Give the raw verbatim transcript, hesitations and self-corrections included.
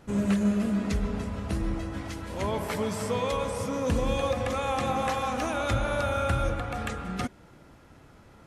अफसोस होता